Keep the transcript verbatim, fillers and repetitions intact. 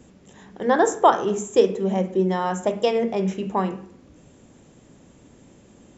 another spot is said to have been a second entry point